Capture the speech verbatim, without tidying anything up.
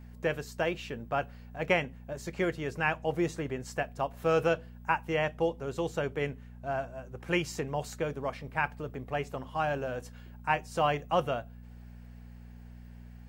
devastation. But again, uh, security has now obviously been stepped up further at the airport. There has also been uh, the police in Moscow, the Russian capital, have been placed on high alert outside other